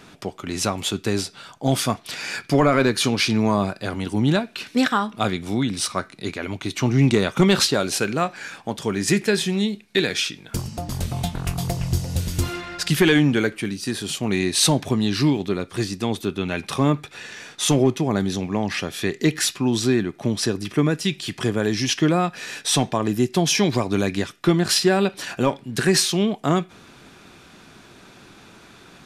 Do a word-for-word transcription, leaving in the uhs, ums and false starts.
pour que les armes se taisent enfin. Pour la rédaction chinoise, Hermine Roumilac. Mira. Avec vous, il sera également question d'une guerre commerciale, celle-là, entre les États-Unis et la Chine. Ce qui fait la une de l'actualité, ce sont les cent premiers jours de la présidence de Donald Trump. Son retour à la Maison-Blanche a fait exploser le concert diplomatique qui prévalait jusque-là, sans parler des tensions, voire de la guerre commerciale. Alors, dressons un